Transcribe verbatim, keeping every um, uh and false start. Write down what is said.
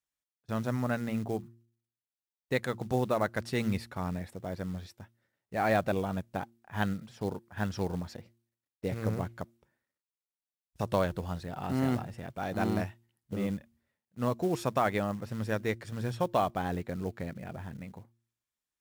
se on semmonen niinku, tiedätkö, kun puhutaan vaikka Džengis Khaneista tai semmosista, ja ajatellaan, että hän, sur, hän surmasi, tiedätkö, mm. vaikka satoja tuhansia aasialaisia mm. tai tälleen, mm. niin nuo kuusisataakin on semmosia, tiedätkö, semmosia sotapäällikön lukemia vähän niinku